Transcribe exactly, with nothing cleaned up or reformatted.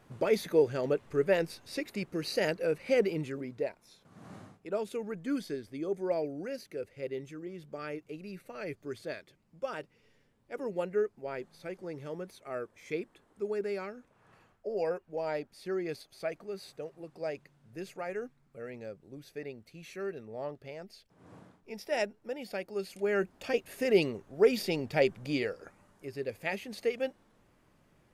Bicycle helmet prevents sixty percent of head injury deaths. It also reduces the overall risk of head injuries by eighty-five percent. But ever wonder why cycling helmets are shaped the way they are? Or why serious cyclists don't look like this rider, wearing a loose-fitting t-shirt and long pants? Instead, many cyclists wear tight-fitting, racing-type gear. Is it a fashion statement?